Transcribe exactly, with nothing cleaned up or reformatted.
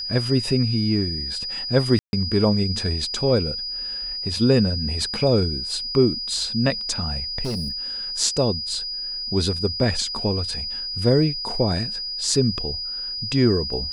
Everything he used, everything belonging to his toilet, his linen, his clothes, boots, necktie, pin, studs, was of the best quality, very quiet, simple, durable,